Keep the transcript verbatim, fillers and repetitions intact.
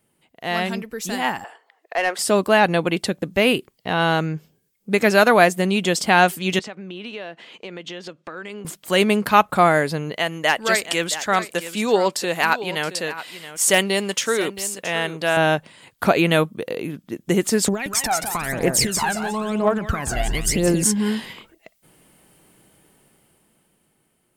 And, one hundred percent. Yeah. And I'm so glad nobody took the bait. Um, because otherwise then you just have you just have media images of burning flaming cop cars and, and that just right. gives that Trump right. the gives fuel Trump to have you know to, to, have, you know, send in the troops in the and uh, you know it's his Reichstag fire. It's his I'm the law and order president. It's his mm-hmm.